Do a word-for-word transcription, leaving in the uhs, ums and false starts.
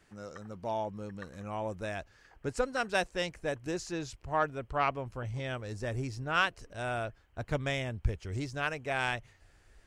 and the, and the ball movement and all of that. But sometimes I think that this is part of the problem for him, is that he's not uh, a command pitcher. He's not a guy